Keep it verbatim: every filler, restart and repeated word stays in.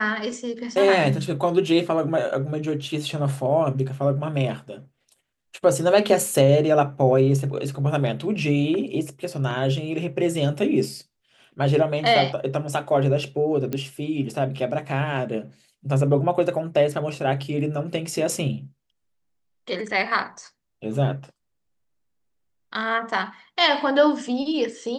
esse É, então, personagem. tipo, quando o Jay fala alguma, alguma idiotice xenofóbica, fala alguma merda. Tipo assim, não é que a série ela apoia esse, esse comportamento. O Jay, esse personagem, ele representa isso. Mas geralmente tá, tá, É, ele toma um sacode da esposa, dos filhos, sabe? Quebra a cara. Então, sabe, alguma coisa acontece pra mostrar que ele não tem que ser assim. que ele tá errado. Exato. Ah, tá. É, quando eu vi, assim,